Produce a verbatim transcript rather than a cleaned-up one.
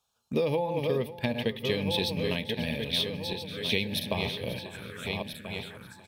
The Haunter of Patrick Jones's Nightmares, James Barker.